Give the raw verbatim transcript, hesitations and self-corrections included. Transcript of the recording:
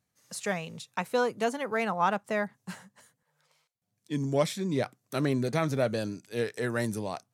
strange. I feel like, doesn't it rain a lot up there? In Washington, yeah. I mean, the times that I've been, it, it rains a lot.